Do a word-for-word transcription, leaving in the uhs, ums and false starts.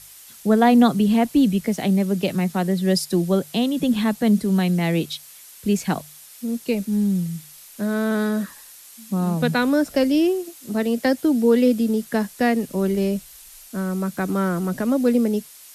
Will I not be happy because I never get my father's restu? Will anything happen to my marriage? Please help. Okay. Hmm. Uh, wow. Pertama sekali, wanita tu boleh dinikahkan oleh uh, mahkamah. Mahkamah boleh menik-